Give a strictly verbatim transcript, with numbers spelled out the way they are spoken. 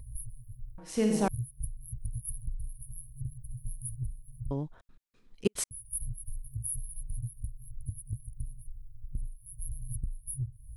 Since our it's